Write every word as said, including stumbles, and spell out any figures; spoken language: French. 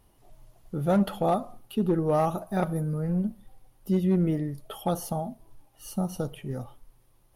vingt-trois quai de Loire Hervé Mun, dix-huit mille trois cents Saint-Satur